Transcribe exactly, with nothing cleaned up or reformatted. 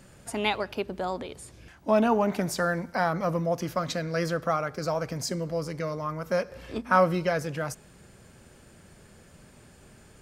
and network capabilities. Well, I know one concern um, of a multifunction laser product is all the consumables that go along with it. Mm-hmm. How have you guys addressed